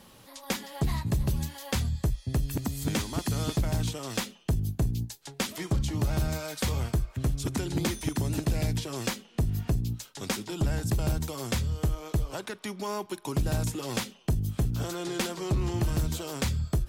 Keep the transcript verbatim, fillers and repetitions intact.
Feel my thug passion. Be what you ask for. So tell me if you want action. Until the lights back on. I got the one we could last long. And I never knew my chance.